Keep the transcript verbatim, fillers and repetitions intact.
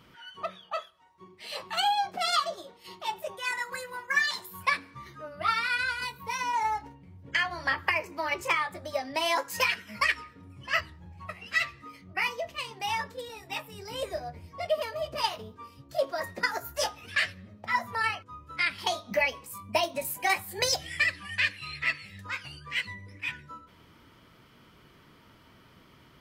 Hey, Patty! And together we will rise up! Rise up! I want my firstborn child to be a male child! Right? You can't mail kids. That's illegal. Look at him. He petty. Keep us posted. Postmark. I hate grapes. They disgust me.